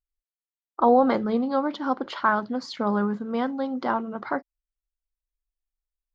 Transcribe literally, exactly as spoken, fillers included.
A woman leaning over to help a child in a stroller with a man laying down on a parking lot.